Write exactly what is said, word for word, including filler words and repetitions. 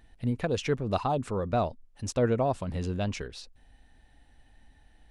and he cut a strip of the hide for a belt and started off on his adventures.